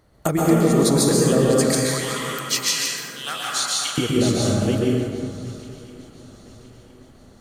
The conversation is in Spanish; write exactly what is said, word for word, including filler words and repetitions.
Habiten los bosques templados de California y el lado